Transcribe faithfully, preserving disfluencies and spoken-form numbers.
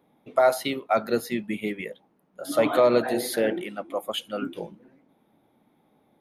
"Passive-aggressive behavior," the psychologist said in a professional tone.